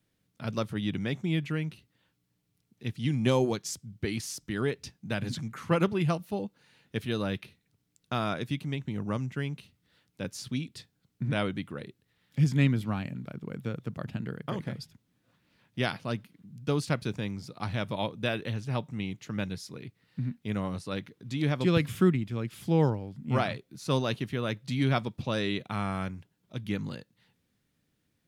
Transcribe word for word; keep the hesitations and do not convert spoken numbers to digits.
I'd love for you to make me a drink. If you know what's base spirit, that is incredibly helpful. If you're like, uh, if you can make me a rum drink that's sweet, mm-hmm. that would be great. His name is Ryan, by the way, the, the bartender at Great okay. Coast. Yeah, like those types of things I have all that has helped me tremendously. Mm-hmm. You know, I was like, do you have do a... Do you like fruity? Do you like floral? You right. know? So like if you're like, do you have a play on a gimlet?